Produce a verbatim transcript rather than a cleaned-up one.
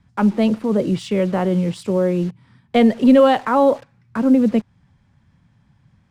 I'm thankful that you shared that in your story. And you know what? I'll, I don't even think